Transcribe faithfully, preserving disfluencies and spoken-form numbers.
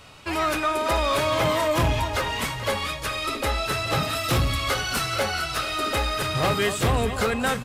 હવે શોખ ન